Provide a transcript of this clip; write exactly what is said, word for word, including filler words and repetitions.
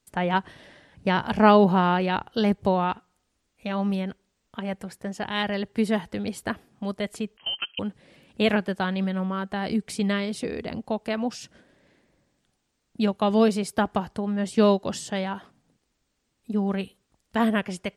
ja, ja rauhaa ja lepoa ja omien ajatustensa äärelle pysähtymistä. Mutta sitten kun erotetaan nimenomaan tämä yksinäisyyden kokemus, joka voi siis tapahtua myös joukossa ja juuri vähän aika sitten